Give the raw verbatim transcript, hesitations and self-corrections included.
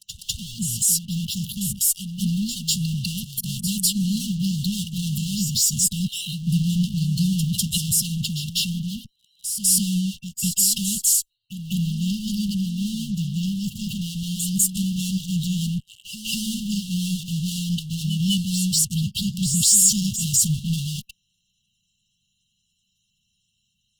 spiritual physics and natural doctrine. That's really well done by the other system, the one that we're going to pass on to our children. So it starts in the way we live in our mind, the way we think in our minds, and then again, how we are around our neighbors and people who see us and not.